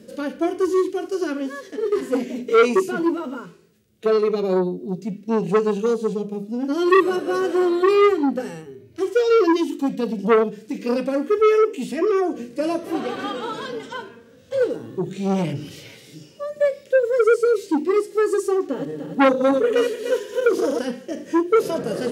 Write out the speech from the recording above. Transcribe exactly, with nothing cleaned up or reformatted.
Partes e partes abrem. É isso. Alibaba. Aquela Alibaba, o, o tipo de ver das rosas lá para a poder. Alibaba da lenda. Então, olha, coitadinho, tem que rapar o cabelo, que isso é mau. Está lá, filha. O que é? Onde é que tu vais assim vestir? Parece que vais assaltar. Não, não, não, não, não, não, não, não, não, não, não, não,